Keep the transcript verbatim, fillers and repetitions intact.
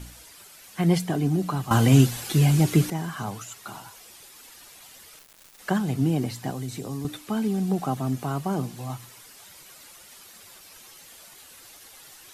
Hänestä oli mukavaa leikkiä ja pitää hauskaa. Kallen mielestä olisi ollut paljon mukavampaa valvoa